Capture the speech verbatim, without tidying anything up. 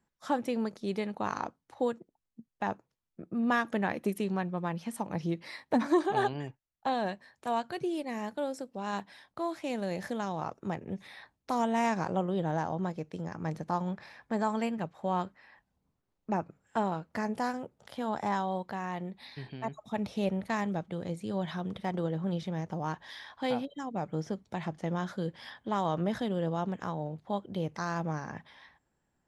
ความจริงเมื่อกี้เดือนกว่าพูดแบบมากไปหน่อยจริงๆมันประมาณแค่สองอาทิตย์แต่ อืมเออแต่ว่าก็ดีนะก็รู้สึกว่าก็โอเคเลยคือเราอ่ะเหมือนตอนแรกอ่ะเรารู้อยู่แล้วแหละว่ามาร์เก็ตติ้งอ่ะมันจะต้องมันต้องเล่นกับพวกแบบเอ่อการจ้าง เค โอ แอล การอือฮึการทำคอนเทนต์การแบบดู เอส อี โอ ทำการดูอะไรพวกนี้ใช่ไหมแต่ว่าเฮ้ยที่เราครับแบบรู้สึกประทับใจมากคือเราอ่ะไม่เคยรู้เลยว่ามันเอาพวก Data มา